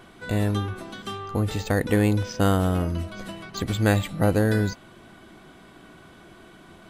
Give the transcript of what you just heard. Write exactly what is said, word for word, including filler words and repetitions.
am going to start doing some Super Smash Brothers